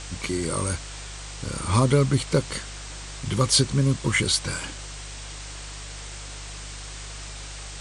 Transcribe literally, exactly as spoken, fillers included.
díky, ale hádal bych tak dvacet minut po šesté.